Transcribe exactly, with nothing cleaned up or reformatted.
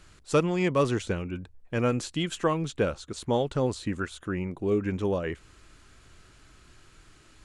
Suddenly a buzzer sounded, and on Steve Strong's desk a small teleceiver screen glowed into life.